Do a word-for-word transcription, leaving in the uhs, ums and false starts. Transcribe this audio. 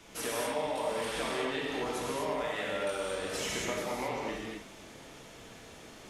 C'est vraiment euh, une cœur pour le sport et, euh, et si je fais pas semblant, je l'ai dit.